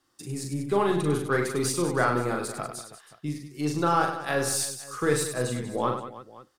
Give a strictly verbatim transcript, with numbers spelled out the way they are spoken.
he's, he's going into his breaks, but he's still rounding out his cuts. He's, he's not as crisp as you'd want.